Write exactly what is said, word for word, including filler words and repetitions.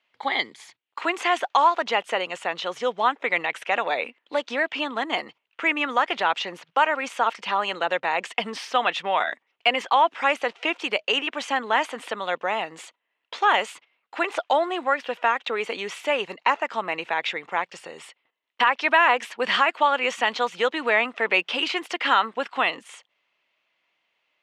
Quince. Quince has all the jet-setting essentials you'll want for your next getaway, like European linen, premium luggage options, buttery soft Italian leather bags, and so much more. And is all priced at fifty to eighty percent less than similar brands. Plus, Quince only works with factories that use safe and ethical manufacturing practices. Pack your bags with high-quality essentials you'll be wearing for vacations to come with Quince.